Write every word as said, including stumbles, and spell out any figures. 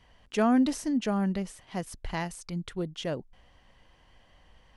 Jaundice and jaundice has passed into a joke.